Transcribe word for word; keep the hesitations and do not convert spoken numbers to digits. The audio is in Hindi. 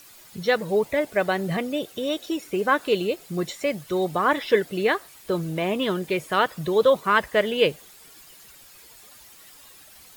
जब होटल प्रबंधन ने एक ही सेवा के लिए मुझसे दो बार शुल्क लिया तो मैंने उनके साथ दो दो हाथ कर लिए।